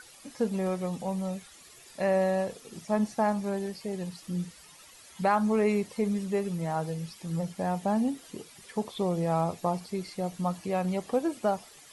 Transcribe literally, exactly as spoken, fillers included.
Hatırlıyorum onu. Ee, sen sen böyle şey demiştin. Ben burayı temizlerim ya demiştim mesela. Ben dedim ki çok zor ya bahçe işi yapmak. Yani yaparız da